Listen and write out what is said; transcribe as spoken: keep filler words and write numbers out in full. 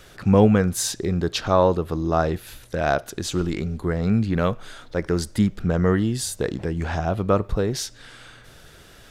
moments in the child of a life that is really ingrained, you know, like those deep memories that that you have about a place.